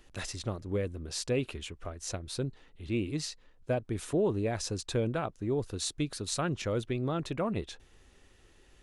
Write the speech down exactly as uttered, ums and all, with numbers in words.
"That is not where the mistake is," replied Samson. "It is that before the ass has turned up, the author speaks of Sancho as being mounted on it."